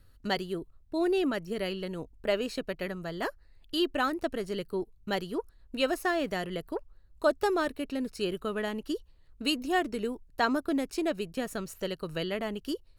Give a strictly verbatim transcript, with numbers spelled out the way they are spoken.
మరియు పూణే మధ్య రైళ్లను ప్రవేశపెట్టడం వల్ల ఈ ప్రాంత ప్రజలకు మరియు వ్యవసాయదారులకు కొత్త మార్కెట్లను చేరుకోవడానికి, విద్యార్థులు తమకు నచ్చిన విద్యా సంస్థలకు వెళ్ళడానికి